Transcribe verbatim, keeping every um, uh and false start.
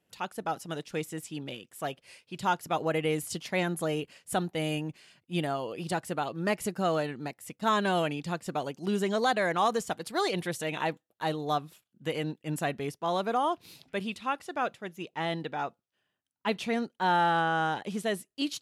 talks about some of the choices he makes. Like he talks about what it is to translate something, you know, he talks about Mexico and Mexicano, and he talks about like losing a letter and all this stuff. It's really interesting. I I love the in, inside baseball of it all. But he talks about towards the end about I've trans. Uh, he says each